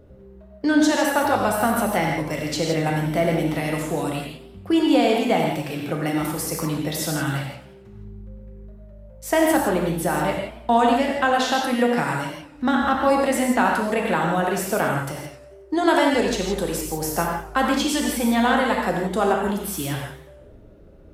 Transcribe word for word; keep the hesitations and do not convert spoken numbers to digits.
Non c'era stato abbastanza tempo per ricevere lamentele mentre ero fuori, quindi è evidente che il problema fosse con il personale. Senza polemizzare, Oliver ha lasciato il locale, ma ha poi presentato un reclamo al ristorante. Non avendo ricevuto risposta, ha deciso di segnalare l'accaduto alla polizia.